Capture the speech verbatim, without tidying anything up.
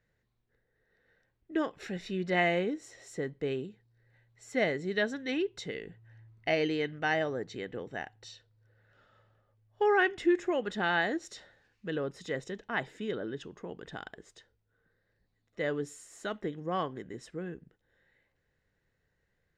"Not for a few days," said B. "Says he doesn't need to. Alien biology and all that." "Or I'm too traumatized," my lord suggested. "I feel a little traumatized." There was something wrong in this room.